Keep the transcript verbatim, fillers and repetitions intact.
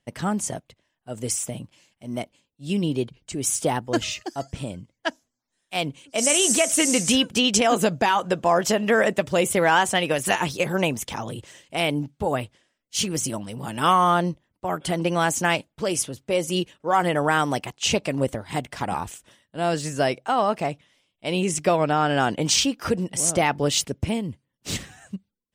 the concept of this thing, and that you needed to establish a pin. And and then he gets into deep details about the bartender at the place they were last night. He goes, ah, yeah, her name's Kelly. And boy, she was the only one on bartending last night. Place was busy, running around like a chicken with her head cut off. And I was just like, oh, okay. And he's going on and on. And she couldn't Whoa. establish the pin.